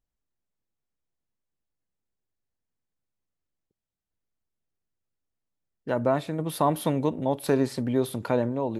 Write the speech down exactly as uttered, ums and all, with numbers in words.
Ya ben şimdi bu Samsung'un Note serisi biliyorsun kalemli oluyor.